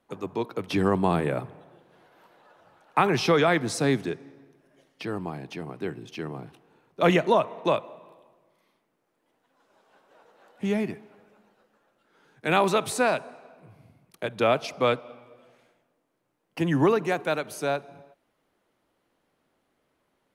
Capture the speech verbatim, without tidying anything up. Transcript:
of the book of Jeremiah. I'm going to show you. I even saved it. Jeremiah, Jeremiah. There it is, Jeremiah. Oh, yeah, look, look. He ate it. And I was upset at Dutch, but can you really get that upset?